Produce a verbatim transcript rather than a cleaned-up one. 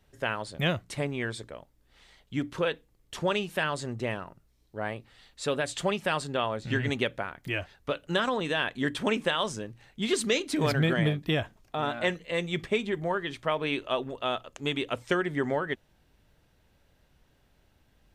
thousand yeah. ten years ago. You put twenty thousand down, right? So that's twenty thousand dollars mm-hmm. you're going to get back. Yeah. But not only that, your twenty thousand, you just made two hundred grand. Mid, yeah. Uh, yeah. And and you paid your mortgage probably uh, uh, maybe a third of your mortgage.